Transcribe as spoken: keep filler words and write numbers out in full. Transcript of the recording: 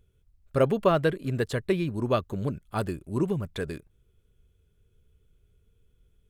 பிரபுபாதர் இந்தச் சட்டையை உருவாக்கும் முன் அது உருவமற்றது.